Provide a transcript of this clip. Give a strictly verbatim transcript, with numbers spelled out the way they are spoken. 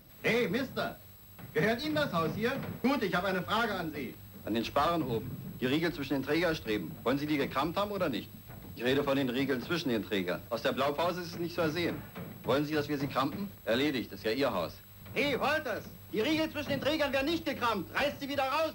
Hey, Mister, gehört Ihnen das Haus hier? Gut, ich habe eine Frage an Sie. An den Sparren oben. Die Riegel zwischen den Trägerstreben. Wollen Sie die gekramt haben oder nicht? Ich rede von den Riegeln zwischen den Trägern. Aus der Blaupause ist es nicht zu ersehen. Wollen Sie, dass wir sie krampen? Erledigt, das ist ja Ihr Haus. Hey, Wolters, die Riegel zwischen den Trägern werden nicht gekrampt. Reißt sie wieder raus!